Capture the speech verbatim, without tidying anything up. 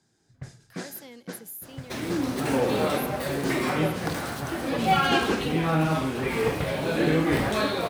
Carson is a senior. Oh.